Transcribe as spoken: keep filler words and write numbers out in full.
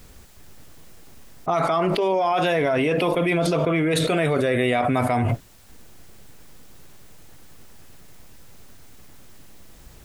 हाँ, काम तो आ जाएगा ये तो, कभी मतलब कभी वेस्ट तो नहीं हो जाएगा ये अपना काम।